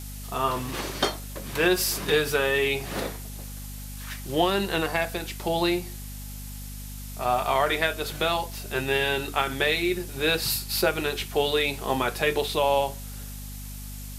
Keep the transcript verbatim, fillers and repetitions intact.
Um, this is a one and a half inch pulley. Uh, I already had this belt, and then I made this seven inch pulley on my table saw